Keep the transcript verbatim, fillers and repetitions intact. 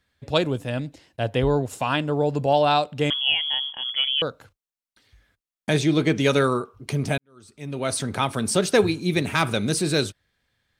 played with him, that they were fine to roll the ball out game work. As you look at the other contenders in the Western Conference, such that we even have them, this is as